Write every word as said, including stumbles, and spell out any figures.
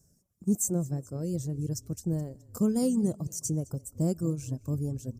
Nic nowego, jeżeli rozpocznę kolejny odcinek od tego, że powiem, że